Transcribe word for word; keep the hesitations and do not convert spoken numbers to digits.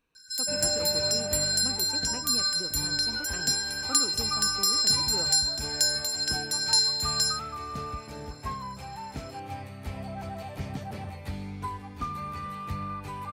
Sau khi phát động cuộc thi, ban tổ chức đã nhận được hàng trăm bức ảnh có nội dung phong phú và chất lượng.